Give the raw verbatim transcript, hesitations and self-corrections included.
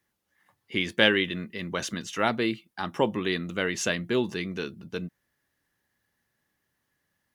He's buried in, in Westminster Abbey and probably in the very same building that the